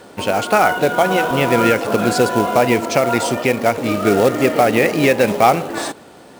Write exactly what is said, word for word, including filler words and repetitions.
Że aż tak. Te panie, nie wiem jaki to był zespół, panie w czarnych sukienkach ich było, dwie panie i jeden pan.